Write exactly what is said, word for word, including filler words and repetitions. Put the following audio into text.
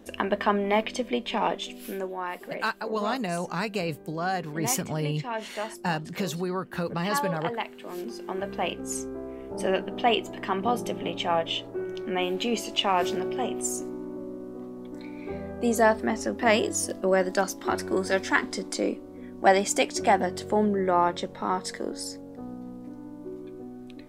and become negatively charged from the wire grid. I, well, rocks. I know. I gave blood recently uh, because we were co- my husband and I were electrons on the plates, so that the plates become positively charged, and they induce a charge on the plates. These earth metal plates are where the dust particles are attracted to, where they stick together to form larger particles.